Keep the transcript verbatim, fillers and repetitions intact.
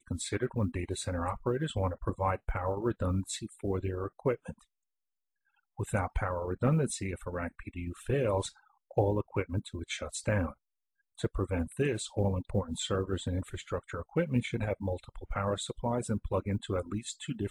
considered when data center operators want to provide power redundancy for their equipment. Without power redundancy, if a rack P D U fails, all equipment to it shuts down. To prevent this, all important servers and infrastructure equipment should have multiple power supplies and plug into at least two different